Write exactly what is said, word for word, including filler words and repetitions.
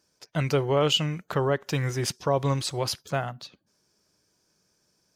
And a version correcting these problems was planned.